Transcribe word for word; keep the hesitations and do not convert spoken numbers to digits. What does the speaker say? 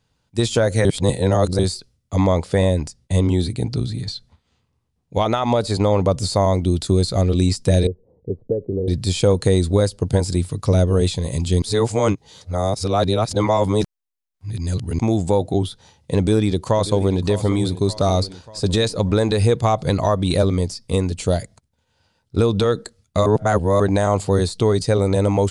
This track has an artist among fans and music enthusiasts. While not much is known about the song due to its unreleased status, it's speculated to showcase West's propensity for collaboration and genuine fun. Nah, it's a lot of involvement. Smooth vocals and ability to cross over into different musical styles suggests a blend of hip-hop and R and B elements in the track. Lil Durk, a rapper renowned for his storytelling and emotion,